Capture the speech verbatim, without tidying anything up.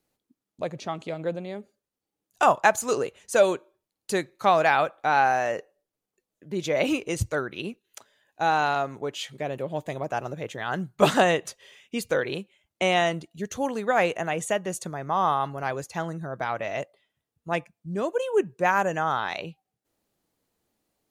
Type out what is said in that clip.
like a chunk younger than you? Oh, absolutely. So to call it out, uh, B J is thirty, um, which I'm going to do a whole thing about that on the Patreon, but he's thirty. And you're totally right. And I said this to my mom when I was telling her about it. Like, nobody would bat an eye